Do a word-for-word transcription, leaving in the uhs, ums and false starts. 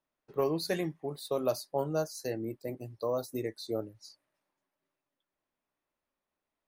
Cuando se produce el impulso, las ondas se emiten en todas direcciones.